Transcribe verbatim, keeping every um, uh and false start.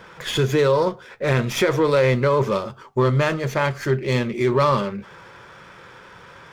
Seville and Chevrolet Nova were manufactured in Iran.